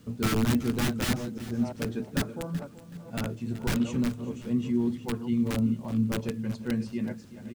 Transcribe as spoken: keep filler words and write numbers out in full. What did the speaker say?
of the Niger Delta Citizens Budget Platform, uh, which is a coalition of, of N G Os working on, on budget transparency and accessibility.